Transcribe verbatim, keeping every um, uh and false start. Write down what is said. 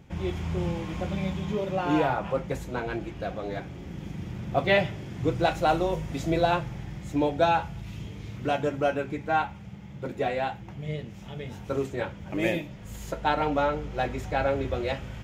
Gitu, kita pengen jujur lah. Iya, buat kesenangan kita Bang ya. Oke, good luck selalu. Bismillah. Semoga brother-brother kita berjaya. Amin. Amin. Seterusnya. Amin. Sekarang Bang, lagi sekarang nih Bang ya.